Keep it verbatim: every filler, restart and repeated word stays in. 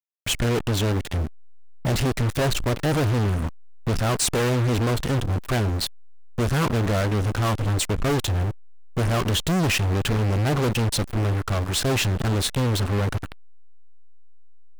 spirit deserted him, and he confessed whatever he knew, without sparing his most intimate friends, without regard to the confidence reposed in him, without distinguishing between the negligence of familiar conversation and the schemes of a regular.